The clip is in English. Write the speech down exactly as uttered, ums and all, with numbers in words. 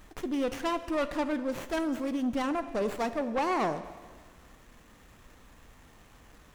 to be a trapdoor covered with stones leading down a place like a well.